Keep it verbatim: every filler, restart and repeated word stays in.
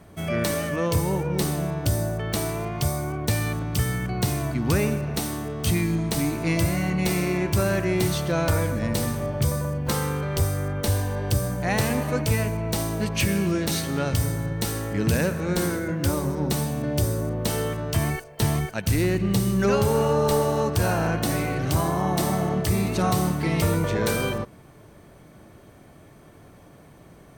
Flow. You wait to be anybody's darling and forget the truest love you'll ever know. I didn't know God made honky-tonk angels.